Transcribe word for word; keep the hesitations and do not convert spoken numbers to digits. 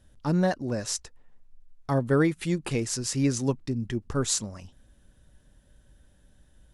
On that list are very few cases he has looked into personally.